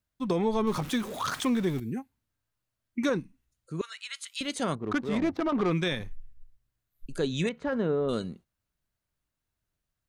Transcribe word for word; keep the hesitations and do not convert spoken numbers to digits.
또 넘어가면 갑자기 확 전개되거든요. 그러니까 그거는 일 회차, 일 회차만 그렇고요. 그렇지, 일 회차만 그런데. 그러니까 이 회차는